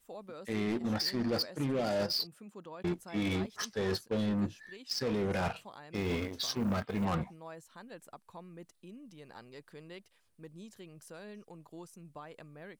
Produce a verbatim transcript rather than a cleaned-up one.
eh, unas islas privadas y ustedes pueden celebrar eh, su matrimonio. Neues Handelsabkommen mit Indien angekündigt, mit niedrigen Zöllen und großen Buy American